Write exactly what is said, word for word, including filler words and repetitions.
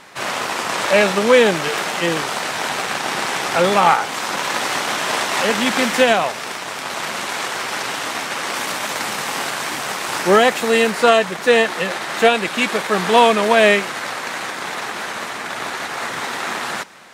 as the wind is a lot, as you can tell. We're actually inside the tent and trying to keep it from blowing away.